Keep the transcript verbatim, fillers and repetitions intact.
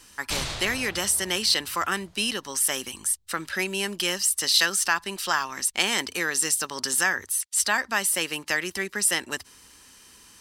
Market. They're your destination for unbeatable savings. From premium gifts to show-stopping flowers and irresistible desserts. Start by saving thirty-three percent with